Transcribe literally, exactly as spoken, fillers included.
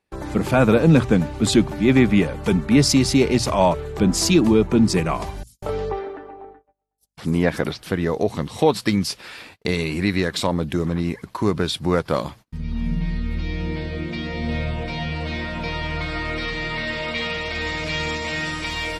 Vir verdere inligting besoek w w w punt b c c s a punt co punt z a. nege is vir jou oggend godsdiens en hierdie week saam met Dominee Kobus Botha.